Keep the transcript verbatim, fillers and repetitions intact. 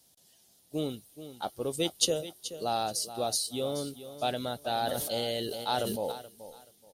Gunn aprovecha la situación para matar el árbol.